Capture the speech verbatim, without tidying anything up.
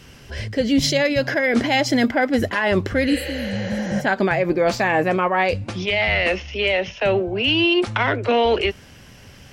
Could you share your current passion and purpose? I am pretty talking about Every Girl Shines. Am I right? Yes, yes. So we, our goal is